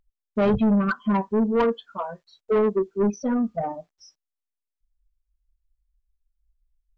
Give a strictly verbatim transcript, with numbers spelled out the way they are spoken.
They do not have rewards cards or weekly sound pads.